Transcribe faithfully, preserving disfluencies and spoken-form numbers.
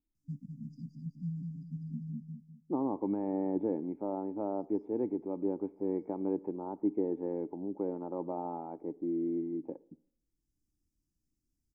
No, no, come, cioè, mi fa, mi fa piacere che tu abbia queste camere tematiche, cioè, comunque è una roba che ti, cioè,